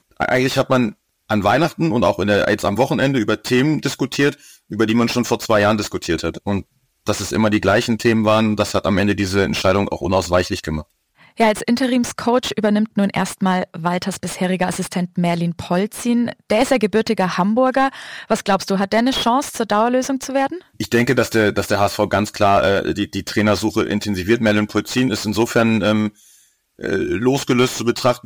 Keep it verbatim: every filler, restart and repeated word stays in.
eigentlich hat man an Weihnachten und auch in der, jetzt am Wochenende über Themen diskutiert, über die man schon vor zwei Jahren diskutiert hat. Und dass es immer die gleichen Themen waren, das hat am Ende diese Entscheidung auch unausweichlich gemacht. Ja, als Interimscoach übernimmt nun erstmal Walters bisheriger Assistent Merlin Polzin. Der ist ja gebürtiger Hamburger. Was glaubst du, hat der eine Chance, zur Dauerlösung zu werden? Ich denke, dass der, dass der H S V ganz klar äh, die, die Trainersuche intensiviert. Merlin Polzin ist insofern ähm, äh, losgelöst zu betrachten,